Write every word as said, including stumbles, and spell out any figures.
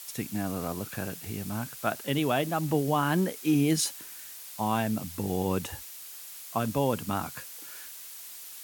now that I look at it here, Mark. But anyway, number one is I'm bored. I'm bored, Mark.